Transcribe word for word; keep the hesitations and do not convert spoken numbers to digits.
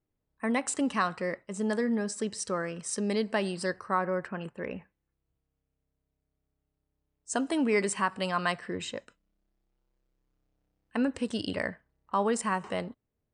Our next encounter is another no-sleep story submitted by user Crawdor twenty-three. Something weird is happening on my cruise ship. I'm a picky eater, always have been,